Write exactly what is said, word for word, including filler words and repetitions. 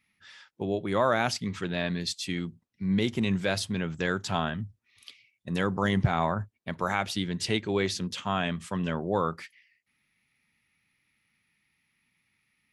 But what we are asking for them is to make an investment of their time and their brain power, and perhaps even take away some time from their work